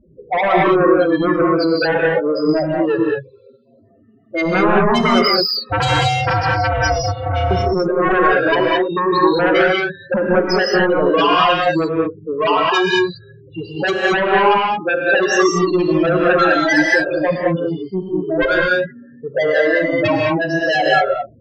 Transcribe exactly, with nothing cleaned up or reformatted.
all I do is move in this direction and that's it. And now I do this, this is an area that I don't use the weather, but what's that on the rods with the rockers, just take them off, but basically you can move it and that's something to keep the weather, but they really don't mess that up.